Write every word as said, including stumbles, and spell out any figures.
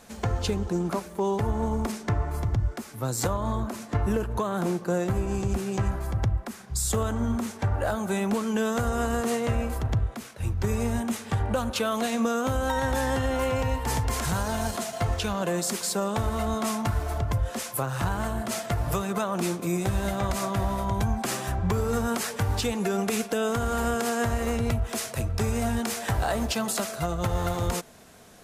trên từng góc phố, và gió lướt qua hàng cây. Xuân đang về muôn nơi, thành tuyên đón chào ngày mới. Hát cho đời sức sống, và hát với bao niềm yêu. Bước trên đường đi tới thành tuyên, anh trong sắc hồng.